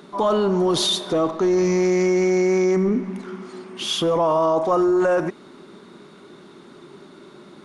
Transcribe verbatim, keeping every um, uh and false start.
المستقيم صراط الذين